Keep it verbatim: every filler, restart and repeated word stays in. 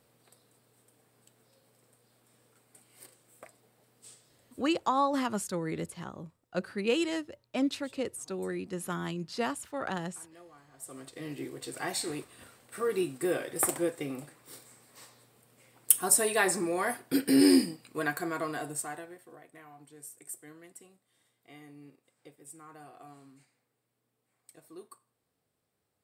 We all have a story to tell, a creative, intricate story designed just for us. I know I have so much energy, which is actually pretty good. It's a good thing. I'll tell you guys more when I come out on the other side of it. For right now, I'm just experimenting. And if it's not a, um, a fluke,